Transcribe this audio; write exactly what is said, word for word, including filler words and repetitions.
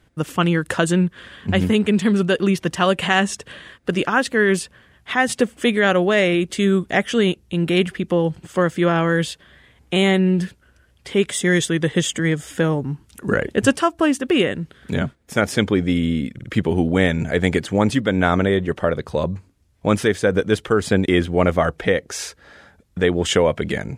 the funnier cousin, mm-hmm. I think, in terms of the, at least the telecast. But the Oscars has to figure out a way to actually engage people for a few hours and take seriously the history of film. Right. It's a tough place to be in. Yeah. It's not simply the people who win. I think it's once you've been nominated, you're part of the club. Once they've said that this person is one of our picks, they will show up again.